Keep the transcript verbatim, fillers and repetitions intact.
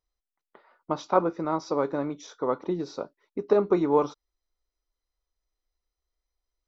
Масштабы финансово-экономического кризиса и темпы его распространения